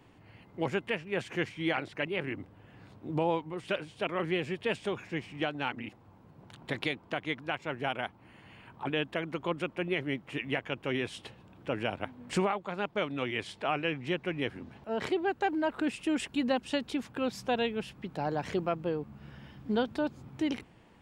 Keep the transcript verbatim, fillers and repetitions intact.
Może też jest chrześcijańska, nie wiem. Bo starowierzy też są chrześcijanami. Tak jak, tak jak nasza wiara. Ale tak do końca to nie wiem, czy, jaka to jest ta wiara. Suwałka na pewno jest, ale gdzie to nie wiem. Chyba tam na Kościuszki naprzeciwko starego szpitala chyba był. No to tylko.